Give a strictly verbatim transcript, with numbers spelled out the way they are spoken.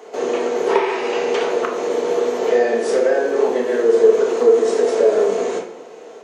And so then what we do is we'll put both these sticks down